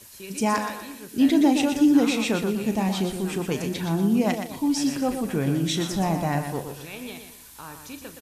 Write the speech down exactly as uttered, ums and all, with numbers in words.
家，您正在收听的是首都医科大学附属北京长医院呼吸科副主任医师崔爱大夫。